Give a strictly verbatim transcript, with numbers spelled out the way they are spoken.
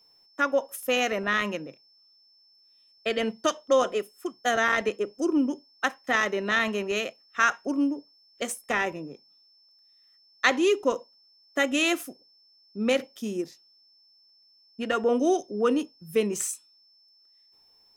tago feere naange nde. Eɗen toɗɗoɗe fuɗɗaraade e ɓurndu ɓattaade naange nge haa ɓurndu ɗeskaage nge. Adii ko tageefu Merkiir, ɗiɗaɓo ngu woni Venis.